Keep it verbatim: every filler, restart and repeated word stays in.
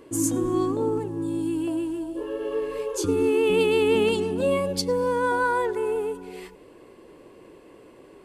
送你纪念这里。